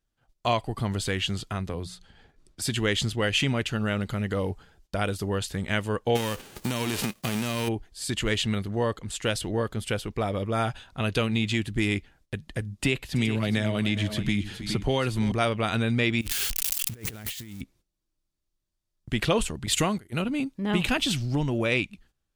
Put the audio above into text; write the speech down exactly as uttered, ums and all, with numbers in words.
awkward conversations and those situations where she might turn around and kind of go, that is the worst thing ever, or no, listen, I know situation at work, I'm stressed with work, I'm stressed with blah blah blah, and I don't need you to be a, a dick to me dick right to now. Me I need right you now. to I be you to supportive be and blah blah blah, and then maybe they can actually be closer, be stronger. You know what I mean? No. But you can't just run away